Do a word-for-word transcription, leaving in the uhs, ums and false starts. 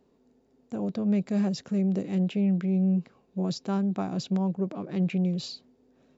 the automaker has claimed the engine building was done by a small group of engineers